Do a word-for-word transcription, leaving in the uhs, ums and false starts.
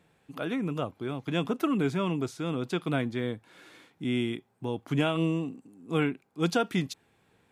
깔려 있는 것 같고요. 그냥 겉으로 내세우는 것은 어쨌거나 이제 이 뭐 분양을 어차피